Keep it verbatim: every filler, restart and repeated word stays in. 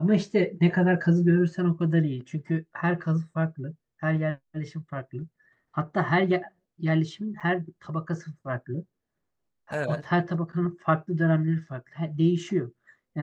Ama işte ne kadar kazı görürsen o kadar iyi. Çünkü her kazı farklı. Her yerleşim farklı. Hatta her yer, yerleşimin her tabakası farklı. O Evet. her tabakanın farklı dönemleri farklı. Her- değişiyor.